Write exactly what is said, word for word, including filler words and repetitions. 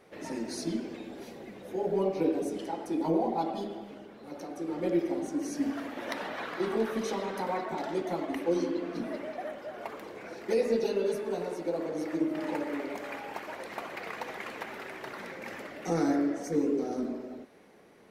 So you see, four hundred as a captain. I want happy na Captain America say see. Even fictional character make come before you. Ladies and gentlemen, let's put our hands together for this beautiful couple. Alright, so um